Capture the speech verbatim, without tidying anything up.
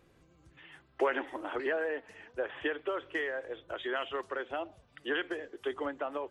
Bueno, había de, de cierto es que ha sido una sorpresa. Yo siempre estoy comentando